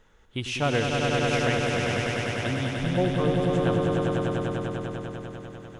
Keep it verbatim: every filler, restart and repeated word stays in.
He shuddered and shrank, and he pulled her to tremble.